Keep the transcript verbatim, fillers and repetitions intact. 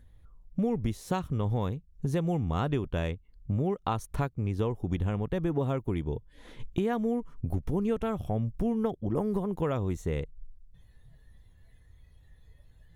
মোৰ বিশ্বাস নহয় যে মোৰ মা-দেউতাই মোৰ আস্থাক নিজৰ সুবিধাৰ মতে ব্যৱহাৰ কৰিব। এয়া মোৰ গোপনীয়তাৰ সম্পূৰ্ণ উলংঘন কৰা হৈছে।